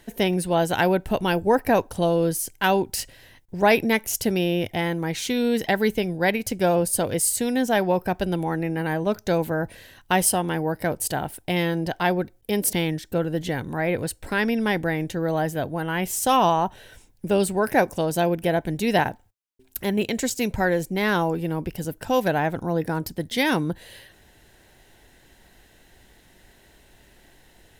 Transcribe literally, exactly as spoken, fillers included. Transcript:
things was I would put my workout clothes out right next to me and my shoes, everything ready to go. So as soon as I woke up in the morning and I looked over, I saw my workout stuff and I would instantly go to the gym, right? It was priming my brain to realize that when I saw those workout clothes, I would get up and do that. And the interesting part is now, you know, because of COVID, I haven't really gone to the gym.